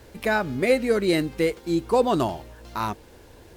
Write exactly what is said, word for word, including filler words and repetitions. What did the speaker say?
Medio Oriente y, cómo no, a